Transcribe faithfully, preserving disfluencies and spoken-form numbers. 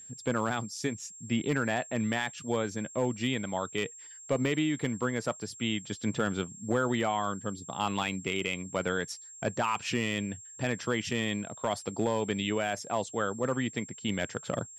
It's been around since the internet, and Match was an O G in the market. But maybe you can bring us up to speed just in terms of where we are in terms of online dating, whether it's adoption, penetration across the globe in the U S, elsewhere, whatever you think the key metrics are.